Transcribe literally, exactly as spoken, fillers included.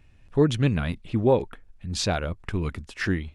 Towards midnight he woke and sat up to look at the tree.